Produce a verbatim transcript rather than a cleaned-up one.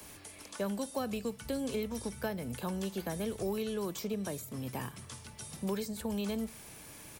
영국과 미국 등 일부 국가는 격리 기간을 오 일로 줄인 바 있습니다. 모리슨 총리는